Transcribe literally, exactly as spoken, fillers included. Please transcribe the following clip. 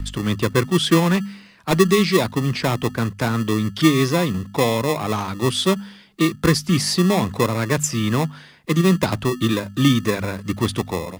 strumenti a percussione. Adedeji ha cominciato cantando in chiesa, in un coro a Lagos, e prestissimo, ancora ragazzino, è diventato il leader di questo coro.